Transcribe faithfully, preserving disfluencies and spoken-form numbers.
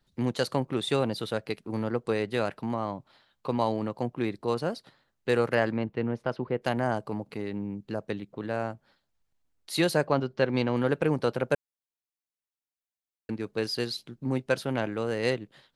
muchas conclusiones, o sea, que uno lo puede llevar como a, como a uno concluir cosas, pero realmente no está sujeta a nada, como que en la película, sí, o sea, cuando termina uno le pregunta a otra persona, pues es muy personal lo de él,